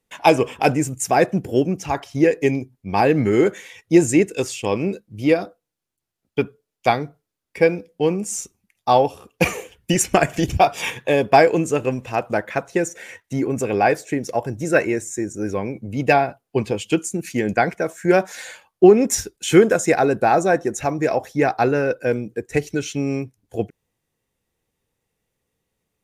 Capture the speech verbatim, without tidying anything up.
Also, an diesem zweiten Probentag hier in Malmö, ihr seht es schon, wir bedanken uns auch diesmal wieder äh, bei unserem Partner Katjes, die unsere Livestreams auch in dieser E S C-Saison wieder unterstützen. Vielen Dank dafür. Und schön, dass ihr alle da seid. Jetzt haben wir auch hier alle ähm, technischen Probleme